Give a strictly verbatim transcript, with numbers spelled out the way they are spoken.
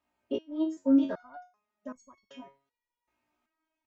It means only the heart does what it can.